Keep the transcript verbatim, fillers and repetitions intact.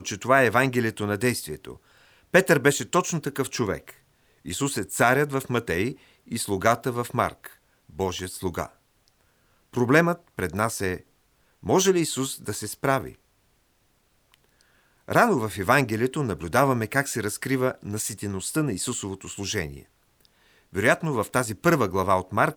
че това е Евангелието на действието. Петър беше точно такъв човек. Исус е царят в Матей и слугата в Марк, Божият слуга. Проблемът пред нас е: може ли Исус да се справи? Рано в Евангелието наблюдаваме как се разкрива наситеността на Исусовото служение. Вероятно в тази първа глава от Марк